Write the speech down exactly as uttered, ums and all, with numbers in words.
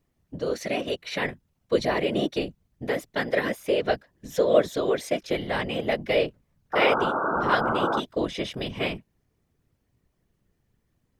दूसरे ही क्षण पुजारिनी के दस पंद्रह सेवक जोर जोर से चिल्लाने लग गए, कैदी भागने की कोशिश में हैं।